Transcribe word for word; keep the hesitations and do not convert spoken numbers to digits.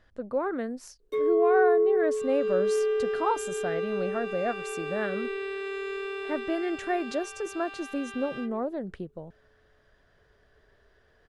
The Gormans, who are our nearest neighbors to Call Society, and we hardly ever see them, have been in trade just as much as these Milton Northern people.